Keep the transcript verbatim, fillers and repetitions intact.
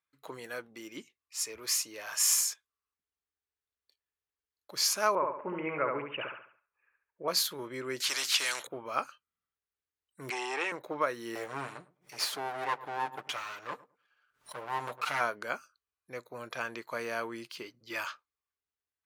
kumi na bbiri Celsius. Ku ssaawa kkumi nga bukya wasuubirwa ekire ky'enkuba ng'era enkuba y'emu esuubirwa ku Lwokutaano, Olwomukaaga ne ku ntandikwa ya wiiki ejja.